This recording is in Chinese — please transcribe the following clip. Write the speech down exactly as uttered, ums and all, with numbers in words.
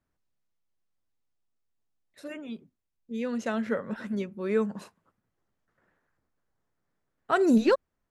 所以你你用香水吗？你不用。哦，你用。